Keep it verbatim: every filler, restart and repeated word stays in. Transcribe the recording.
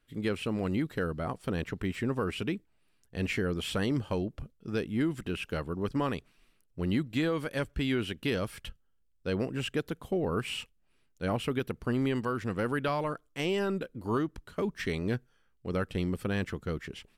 You can give someone you care about Financial Peace University and share the same hope that you've discovered with money. When you give F P U as a gift, they won't just get the course. They also get the premium version of Every Dollar and group coaching with our team of financial coaches.